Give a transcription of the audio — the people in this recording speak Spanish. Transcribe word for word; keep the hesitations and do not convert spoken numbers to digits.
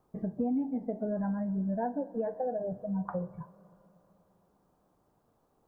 que sostiene es de color amarillo dorado y alta graduación alcohólica.